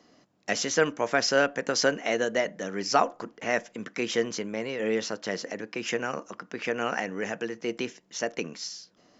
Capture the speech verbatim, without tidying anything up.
Assistant Professor Patterson added that the result could have implications in many areas such as educational occupational and rehabilitative settings